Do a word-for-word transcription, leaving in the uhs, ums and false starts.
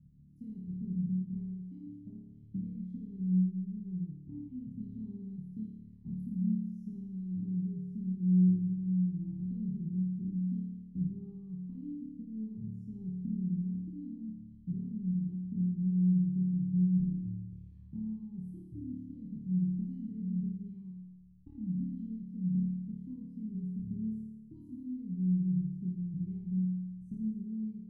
Все такое злорадно тем, что я решила немного позже сначала новостей обсудить с Августиной из романа, а потом уже больше уйти в политику с Кириллом Мартыновым, главным редактором «Новой газеты Европы». А, собственно, что я хочу вам сказать, дорогие друзья. Поддерживайте Бректа Шоу всеми доступными способами. Вы видите рядом со мной